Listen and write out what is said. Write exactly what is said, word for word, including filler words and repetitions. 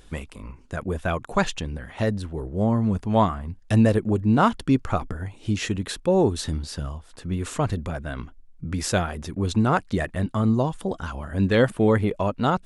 making, that without question their heads were warm with wine, and that it would not be proper he should expose himself to be affronted by them. Besides, it was not yet an unlawful hour, and therefore he ought not